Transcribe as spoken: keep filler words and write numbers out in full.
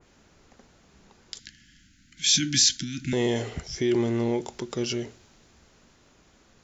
все бесплатные фильмы на окко покажи